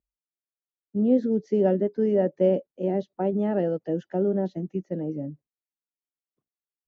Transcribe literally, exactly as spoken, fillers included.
Inoiz gutxi galdetu didate ea espainiar edota euskalduna sentitzen naizen.